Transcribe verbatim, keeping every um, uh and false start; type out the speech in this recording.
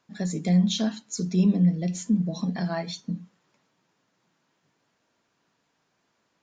Präsidentschaft zudem in den letzten Wochen erreichten.